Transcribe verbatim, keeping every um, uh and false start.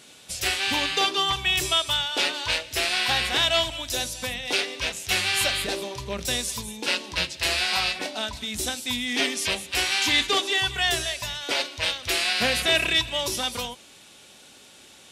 Junto con mi mamá pasaron muchas penas, Santiago Cortés anti-santizo, si tú siempre le cantas este ritmo sabroso.